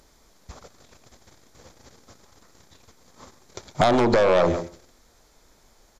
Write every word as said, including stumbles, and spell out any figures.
А ну давай.